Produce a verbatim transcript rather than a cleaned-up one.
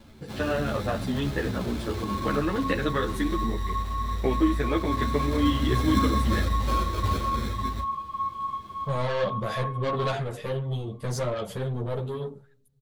Está, o sea, sí me interesa mucho, como, bueno, no me interesa, pero siento como que, como tú dices, ¿no? Como que fue muy, es muy conocida. اه بحب برضو لأحمد حلمي كذا فيلم برضو.